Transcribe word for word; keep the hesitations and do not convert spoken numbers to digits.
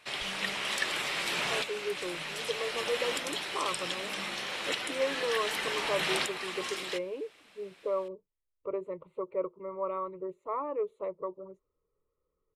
resolvida, mas na verdade não estava, né? Aqui nós estamos adultos independentes, então, por exemplo, se eu quero comemorar um aniversário, eu saio para algum